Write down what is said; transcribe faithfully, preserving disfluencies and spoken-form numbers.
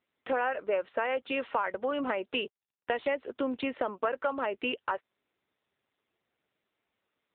थळार वेवसायाची फाटभूंय म्हायती तशेंच तुमची संपर्क म्हायती आस